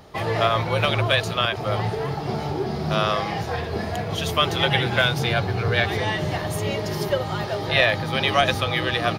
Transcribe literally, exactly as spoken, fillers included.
Um, we're not going to play it tonight, but um, it's just fun to look at the crowd and see how people are reacting. Yeah, see, just feel the vibe. Yeah, because when you write a song, you really have